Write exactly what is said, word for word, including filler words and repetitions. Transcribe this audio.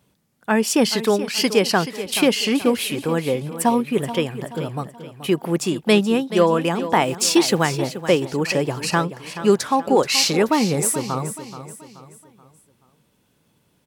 而现实中，世界上确实有许多人遭遇了这样的噩梦。据估计，每年有两百七十万人被毒蛇咬伤，有超过十万人死亡。